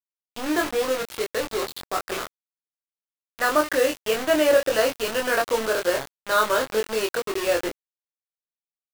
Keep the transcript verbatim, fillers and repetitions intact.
இந்த மூணு விஷயத்த யோசிச்சு பார்க்கலாம். நமக்கு எந்த நேரத்துல என்ன நடக்குங்கிறத நாம நிர்ணயிக்க முடியாது.